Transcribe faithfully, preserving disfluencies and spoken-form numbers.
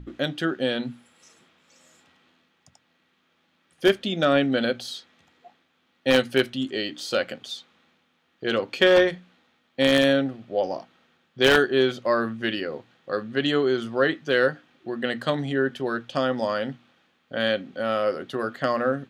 enter in fifty-nine minutes and fifty-eight seconds. Hit OK, and voila. There is our video. Our video is right there. We're going to come here to our timeline and uh, to our counter,